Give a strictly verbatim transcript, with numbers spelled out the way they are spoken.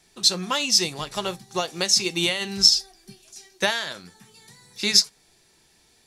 Looks amazing, like kind of like messy at the ends. Damn. She's